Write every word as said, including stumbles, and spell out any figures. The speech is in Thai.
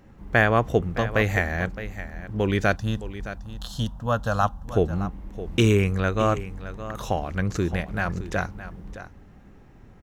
แปลว่าผมต้องไปหาบริษัทที่คิดว่าจะรับผมเองแล้วก็ขอหนังสือแนะนำจาก